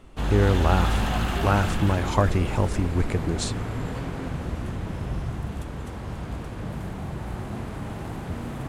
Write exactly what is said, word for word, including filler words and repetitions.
Here laugh, laugh my hearty, healthy wickedness.